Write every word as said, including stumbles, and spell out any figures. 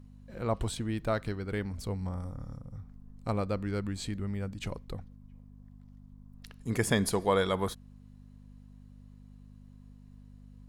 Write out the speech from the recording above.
la possibilità che vedremo, insomma, alla W W D C duemiladiciotto. In che senso? Qual è la possibilità?